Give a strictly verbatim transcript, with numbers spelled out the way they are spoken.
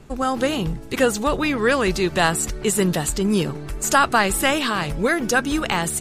well-being, because what we really do best is invest in you. Stop by, say hi. We're W S